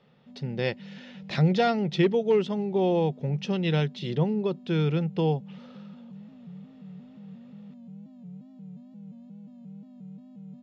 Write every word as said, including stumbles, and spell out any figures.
같은데 당장 재보궐선거 공천이랄지 이런 것들은 또